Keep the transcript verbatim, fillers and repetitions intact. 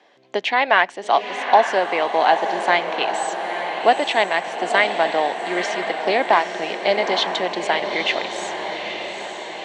The Trimax is also available as a design case. With the Trimax Design Bundle, you receive the clear backplate in addition to a design of your choice.